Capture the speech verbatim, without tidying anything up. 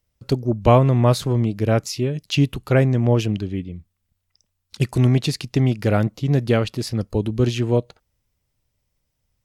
глобална масова миграция, чието край не можем да видим. Икономическите мигранти, надяващи се на по-добър живот,